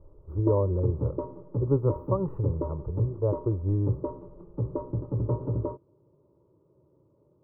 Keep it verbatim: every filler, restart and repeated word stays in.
V R Laser. It was a functioning company that was used